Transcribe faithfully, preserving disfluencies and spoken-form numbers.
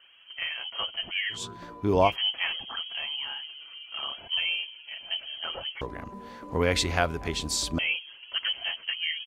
We will offer program where we actually have the patients smell